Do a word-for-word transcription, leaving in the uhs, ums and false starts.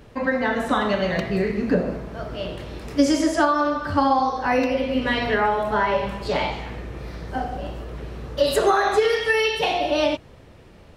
We'll bring down the song, Elena. Here you go. Okay. This is a song called Are You Gonna Be My Girl by Jet. Okay. It's a one, two, three, take a hand.